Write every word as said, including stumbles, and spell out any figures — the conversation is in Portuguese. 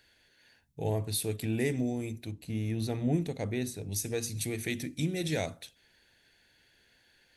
ou uma pessoa que lê muito, que usa muito a cabeça, você vai sentir o efeito imediato.